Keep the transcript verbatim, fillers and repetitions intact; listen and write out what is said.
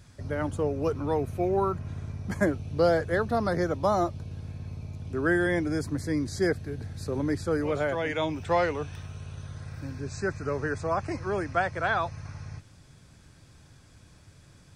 down so it wouldn't roll forward. But every time I hit a bump, the rear end of this machine shifted. So let me show you what happened. Straight on the trailer and just shifted over here. So I can't really back it out.